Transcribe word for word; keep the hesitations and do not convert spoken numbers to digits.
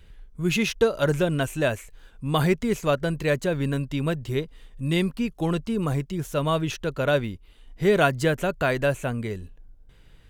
विशिष्ट अर्ज नसल्यास, माहिती स्वातंत्र्याच्या विनंतीमध्ये नेमकी कोणती माहिती समाविष्ट करावी हे राज्याचा कायदा सांगेल.